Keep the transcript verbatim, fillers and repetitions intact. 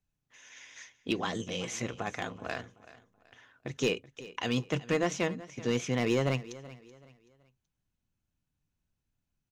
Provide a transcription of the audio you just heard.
Igual debe ser bacán, weón. Porque a mi interpretación, si tuviese una vida tranquila,